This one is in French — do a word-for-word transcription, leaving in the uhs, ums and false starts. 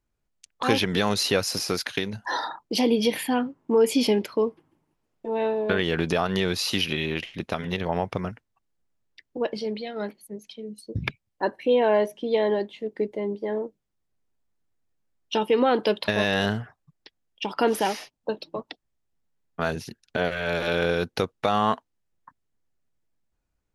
Après, Ah, j'aime bien aussi Assassin's Creed. j'allais dire ça. Moi aussi, j'aime trop. Ouais, ouais, Euh, ouais. Il y a le dernier aussi, je l'ai je l'ai terminé, il est vraiment pas mal. Ouais, j'aime bien Assassin's Creed aussi. Après, euh, est-ce qu'il y a un autre jeu que t'aimes bien? Genre, fais-moi un top trois. Euh, Genre comme ça. Top trois. Vas-y. Euh, top un.